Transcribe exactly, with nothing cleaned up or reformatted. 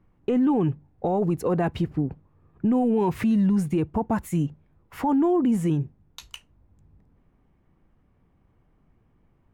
alone or with other people. No one fit lose their property for no reason.